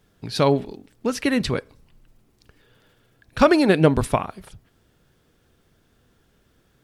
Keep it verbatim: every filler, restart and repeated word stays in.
So let's get into it. Coming in at number five,